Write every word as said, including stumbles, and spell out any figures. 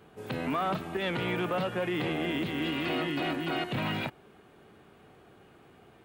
待ってみるばかり